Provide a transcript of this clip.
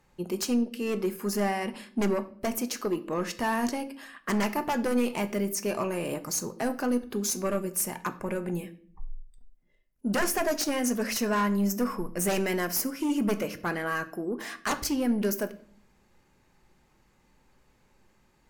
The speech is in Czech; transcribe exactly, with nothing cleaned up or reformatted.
tyčinky, difuzér nebo pecičkový polštářek a nakapat do něj éterické oleje, jako jsou eukalyptus, borovice a podobně. Dostatečné zvlhčování vzduchu, zejména v suchých bytech paneláků a příjem dostat